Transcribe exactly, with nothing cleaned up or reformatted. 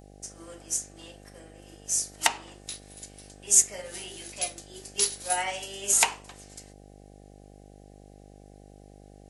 So this meat curry is sweet. This curry you can eat with rice,